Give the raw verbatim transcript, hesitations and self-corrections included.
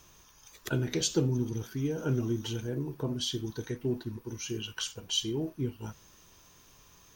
En aquesta monografia analitzarem com ha sigut aquest últim procés expansiu i ràpid.